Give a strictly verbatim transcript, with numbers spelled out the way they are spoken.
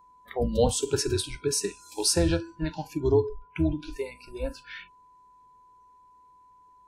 para um monstro P C D Studio P C. Ou seja, ele configurou tudo que tem aqui dentro.